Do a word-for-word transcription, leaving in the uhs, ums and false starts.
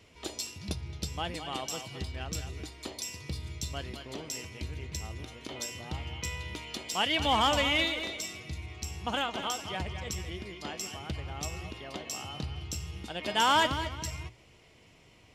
મારી માં અવશ્ય મ્યાલ મારી ગોને ઢેગડી થાલું હોય બાપ મારી મોહાળી મારા બાપ જાય છે દેવી મારી માં ગાવ કહેવાય બાપ અને કદાચ